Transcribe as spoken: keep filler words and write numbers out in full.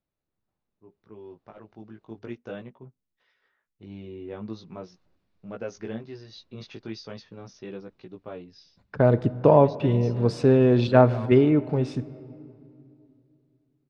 pro, pro- para o público britânico e é um dos, umas- uma das grandes ins- instituições financeiras aqui do país. Cara, que É uma top! experiência Você já legal. veio com esse